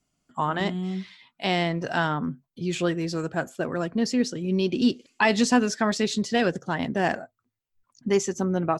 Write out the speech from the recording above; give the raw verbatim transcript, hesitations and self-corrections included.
on it. Mm. And um, usually these are the pets that were like, no, seriously, you need to eat. I just had this conversation today with a client that they said something about